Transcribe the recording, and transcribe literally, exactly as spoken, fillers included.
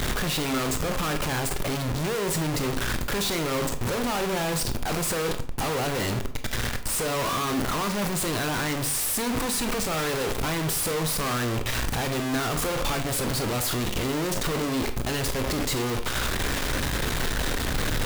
Christian Worlds, the podcast, and you're listening to Christian Worlds, the podcast, episode eleven. So, um, I want to start by saying that I am super, super sorry, like, I am so sorry I did not upload a podcast episode last week, and it was totally unexpected too.